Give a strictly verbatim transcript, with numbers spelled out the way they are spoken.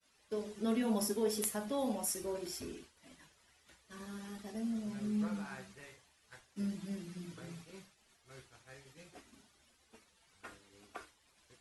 の量もすごいし、砂糖もすごいしみたいな。ああ、食べ物、うんうんうんうん